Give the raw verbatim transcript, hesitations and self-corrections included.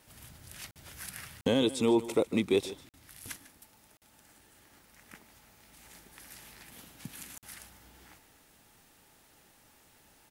And it's an old threepenny bit.